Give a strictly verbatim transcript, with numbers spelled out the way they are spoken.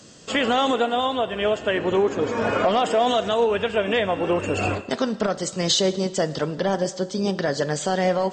Svi znamo da na omladini ostaje budućnost, ali naša omladina u ovoj državi nema budućnosti. Nakon protestne šetnje centrom grada, stotinjak građana Sarajeva